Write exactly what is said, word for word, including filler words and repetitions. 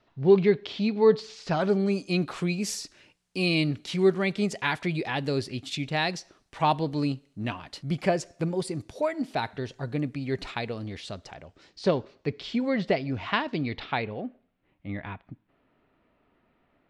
Will your keywords suddenly increase in keyword rankings after you add those H two tags? Probably not, because the most important factors are going to be your title and your subtitle. So the keywords that you have in your title and your app